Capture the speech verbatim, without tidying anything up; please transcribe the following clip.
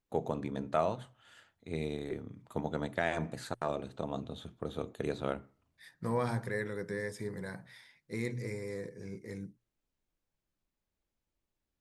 co-condimentados, eh, como que me cae pesado el estómago, entonces por eso quería saber. No vas a creer lo que te voy a decir, mira, el, eh, el, el